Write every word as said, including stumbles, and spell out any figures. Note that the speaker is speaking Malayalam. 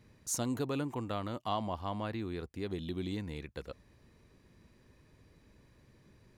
സംഘബലം കൊണ്ടാണ് ആ മഹാമാരി ഉയർത്തിയ വെല്ലുവിളിയെ നേരിട്ടത്.